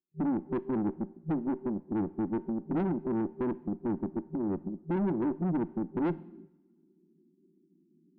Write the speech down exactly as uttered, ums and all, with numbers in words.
три, сто семьдесят четыре, восемьдесят три, шестьдесят три, сорок четыре, восемьдесят три, восемьдесят три,